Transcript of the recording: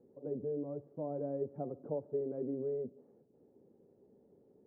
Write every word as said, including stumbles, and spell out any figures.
what they do most Fridays, have a coffee, maybe read